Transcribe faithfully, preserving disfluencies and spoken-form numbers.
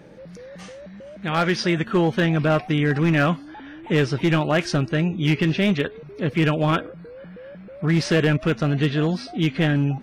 Now obviously the cool thing about the Arduino is if you don't like something, you can change it. If you don't want reset inputs on the digitals, you can